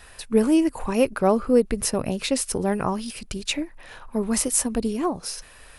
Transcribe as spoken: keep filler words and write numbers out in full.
Really the quiet girl who had been so anxious to learn all he could teach her? Or was it somebody else?